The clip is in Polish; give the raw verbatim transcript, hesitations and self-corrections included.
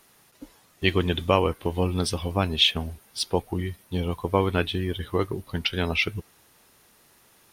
"Jego niedbałe, powolne zachowanie się, spokój nie rokowały nadziei rychłego ukończenia naszego."